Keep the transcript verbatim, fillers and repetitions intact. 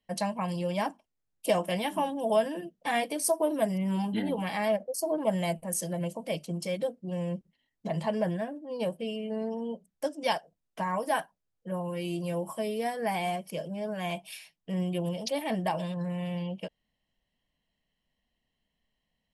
ở trong phòng nhiều nhất, kiểu cảm giác không muốn ai tiếp xúc với mình. Ví dụ Ừ. mà ai mà tiếp xúc với mình này thật sự là mình không thể kiềm chế được, ừ, bản thân mình á. Nhiều khi tức giận, cáu giận, rồi nhiều khi á, là kiểu như là ừ, dùng những cái hành động, ừ, kiểu